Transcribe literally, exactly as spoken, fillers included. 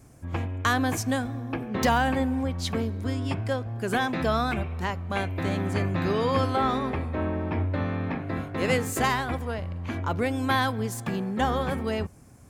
I must know, darling, which way will you go? 'Cause I'm gonna pack my things and go along. If it's south way, I'll bring my whiskey north way.